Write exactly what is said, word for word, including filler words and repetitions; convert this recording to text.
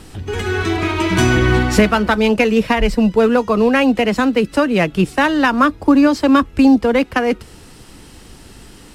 Sepan también que Líjar es un pueblo con una interesante historia, quizás la más curiosa y más pintoresca de